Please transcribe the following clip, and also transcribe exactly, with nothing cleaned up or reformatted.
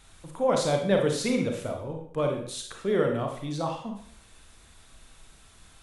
Of course, I've never seen the fellow, but it's clear enough he's a humph.